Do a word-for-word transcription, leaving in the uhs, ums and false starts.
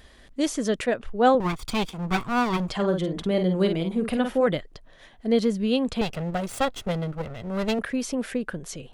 This is a trip well worth taking by all intelligent men and women who can afford it, and it is being taken by such men and women with increasing frequency.